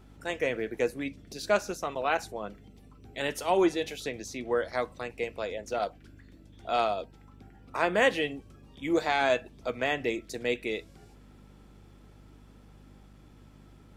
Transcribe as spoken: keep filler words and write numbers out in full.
Clank gameplay, because we discussed this on the last one, and it's always interesting to see where how Clank gameplay ends up. Uh, I imagine you had a mandate to make it